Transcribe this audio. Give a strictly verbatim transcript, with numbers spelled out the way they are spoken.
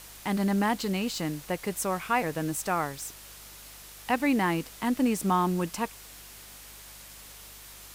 and an imagination that could soar higher than the stars. Every night, Anthony's mom would text